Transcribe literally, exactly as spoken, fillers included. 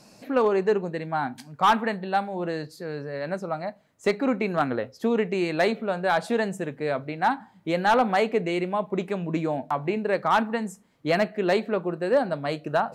லைஃப்ல ஒரு இது இருக்கும் தெரியுமா, கான்ஃபிடென்ட் இல்லாமல் ஒரு என்ன சொல்லுவாங்க செக்யூரிட்டின்னு வாங்களே, ஸ்டூரிட்டி லைஃப்ல வந்து அஷூரன்ஸ் இருக்கு அப்படின்னா என்னால் மைக்கை தைரியமாக பிடிக்க முடியும் அப்படின்ற கான்ஃபிடென்ஸ் எனக்கு லைஃப்ல கொடுத்தது அந்த மைக்கு தான்.